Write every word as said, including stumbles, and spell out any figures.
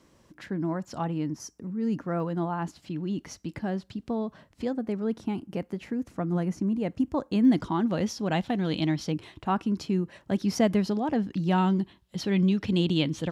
True North's audience really grow in the last few weeks because people feel that they really can't get the truth from the legacy media. People in the convoy, this is what I find really interesting, talking to, like you said, there's a lot of young, sort of new Canadians that are